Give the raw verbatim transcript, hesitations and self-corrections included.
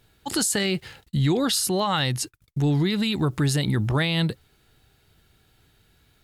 to say your slides will really represent your brand